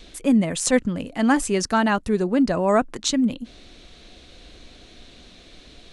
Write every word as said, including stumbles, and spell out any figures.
He's in there, certainly, unless he has gone out through the window or up the chimney.